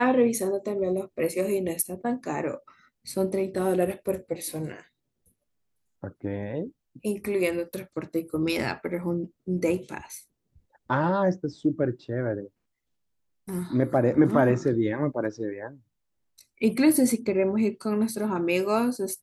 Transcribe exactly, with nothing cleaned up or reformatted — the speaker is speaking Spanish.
revisando también los precios y no está tan caro. Son treinta dólares por persona, Ok. incluyendo transporte y comida, pero es un day pass. Ah, está súper chévere. Me pare- me Ajá. parece bien, me parece bien. Incluso si queremos ir con nuestros amigos,